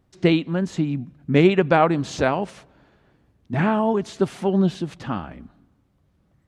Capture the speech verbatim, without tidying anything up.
statements he made about himself. Now it's the fullness of time.